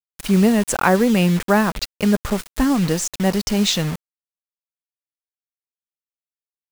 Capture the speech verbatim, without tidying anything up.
A few minutes I remained wrapped in the profoundest meditation.